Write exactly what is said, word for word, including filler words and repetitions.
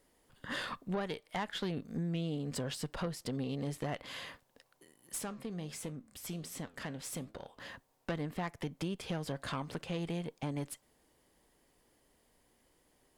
What it actually means or supposed to mean is that something may sim- seem sim- kind of simple, but in fact the details are complicated, and it's